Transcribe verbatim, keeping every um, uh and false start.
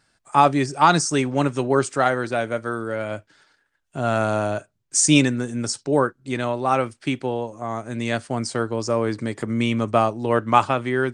obvious, honestly, one of the worst drivers I've ever uh, uh, seen in the in the sport. You know, a lot of people uh, in the F one circles always make a meme about Lord Mahavir,